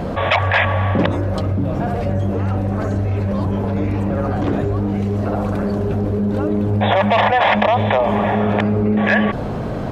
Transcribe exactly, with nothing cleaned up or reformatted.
Pronto?